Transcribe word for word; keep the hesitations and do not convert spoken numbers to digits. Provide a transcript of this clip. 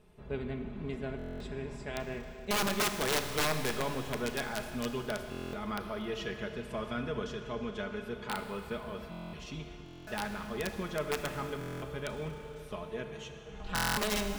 ببینیم میزان شده چقدره. این عملیات باید گام به گام مطابق اسناد و دستورالعمل‌های شرکت سازنده باشه تا مجوز پرواز آزمایشی در نهایت مجوز حمل مسافر اون صادر بشه. تمام این